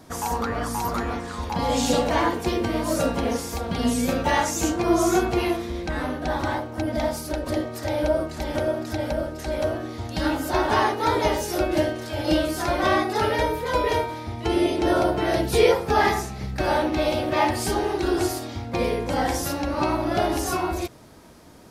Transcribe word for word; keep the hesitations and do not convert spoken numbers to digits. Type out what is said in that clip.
Lagi perdu plus, il est parti pour le pur. Un barracuda saute très haut, très haut, très haut, très haut. Il s'en va dans le seau bleu, il s'en va dans le flot bleu. Une eau bleue turquoise, comme les vagues sont douces, des poissons en bonne santé.